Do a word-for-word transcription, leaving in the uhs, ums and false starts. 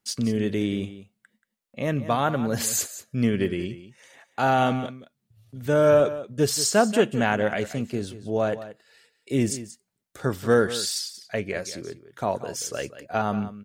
nudity and bottomless nudity. Um, the the subject matter, I think, is what is perverse, I guess you would call this. Like, um,